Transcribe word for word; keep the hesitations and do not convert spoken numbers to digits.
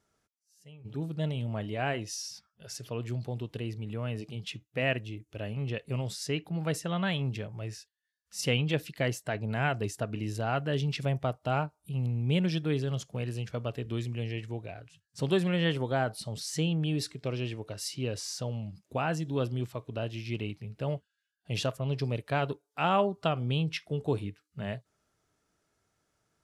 Sem dúvida nenhuma. Aliás, você falou de um vírgula três milhões e que a gente perde para a Índia. Eu não sei como vai ser lá na Índia, mas se a Índia ficar estagnada, estabilizada, a gente vai empatar em menos de dois anos com eles, a gente vai bater dois milhões de advogados. São dois milhões de advogados, são cem mil escritórios de advocacia, são quase duas mil faculdades de direito. Então, a gente está falando de um mercado altamente concorrido, né?